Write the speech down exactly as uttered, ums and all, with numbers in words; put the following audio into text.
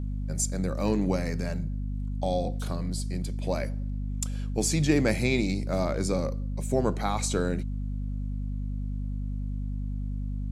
and, and their own way then all comes into play. Well, C J Mahaney uh, is a, a former pastor, and